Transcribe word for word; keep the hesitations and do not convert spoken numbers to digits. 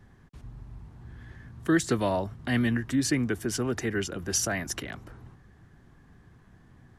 First of all, I am introducing the facilitators of this science camp.